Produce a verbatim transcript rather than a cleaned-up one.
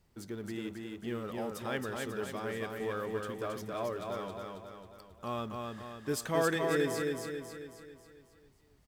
is going to be, you know, an all-timer, so they're buying it for over two thousand dollars now. Um, this card is